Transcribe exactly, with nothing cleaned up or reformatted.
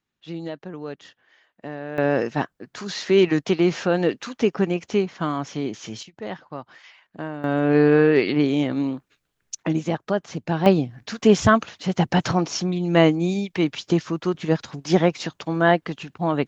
J'ai une Apple Watch. Heu, enfin, tout se fait, le téléphone, tout est connecté. Enfin, c'est c'est super, quoi. Heu, les, hem, les AirPods, c'est pareil. Tout est simple. Tu sais, tu as pas trente-six mille manips et puis tes photos, tu les retrouves direct sur ton Mac que tu prends avec